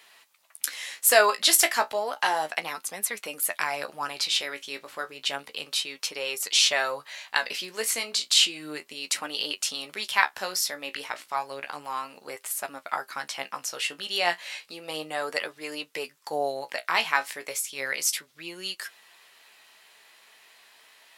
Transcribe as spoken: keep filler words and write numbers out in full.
So just a couple of announcements or things that I wanted to share with you before we jump into today's show. Um, if you listened to the twenty eighteen recap posts or maybe have followed along with some of our content on social media, you may know that a really big goal that I have for this year is to really